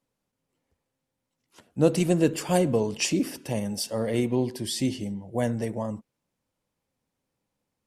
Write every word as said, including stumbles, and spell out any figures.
Not even the tribal chieftains are able to see him when they want.